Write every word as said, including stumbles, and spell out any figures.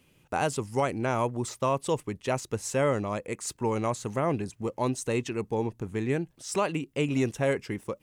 But as of right now, we'll start off with Jasper, Sarah and I exploring our surroundings. We're on stage at the Bournemouth Pavilion, slightly alien territory for